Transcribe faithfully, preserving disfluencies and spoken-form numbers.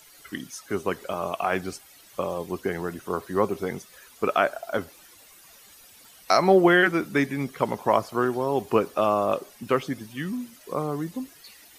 tweets because like uh, I just uh, was getting ready for a few other things, but I I've, I'm aware that they didn't come across very well. But uh, Darcy, did you uh, read them?